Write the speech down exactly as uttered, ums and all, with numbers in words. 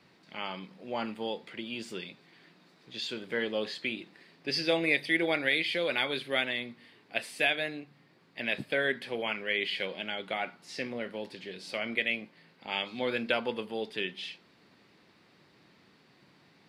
um, one volt pretty easily, just with a very low speed. This is only a three to one ratio, and I was running a seven and a third to one ratio, and I got similar voltages. So I'm getting um, more than double the voltage